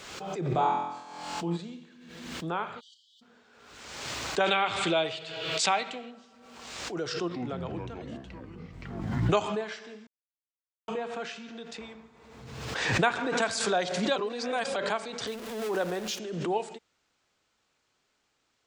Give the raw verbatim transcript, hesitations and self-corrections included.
im Bad Musik, Nachrichten, danach vielleicht Zeitung oder stundenlanger Unterricht. Noch mehr Stimmen, noch mehr verschiedene Themen. Nachmittags vielleicht wieder lesen, einfach Kaffee trinken oder Menschen im Dorf